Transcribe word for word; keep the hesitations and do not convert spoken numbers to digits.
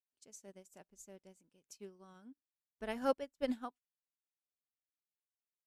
just so this episode doesn't get too long. But I hope it's been helpful.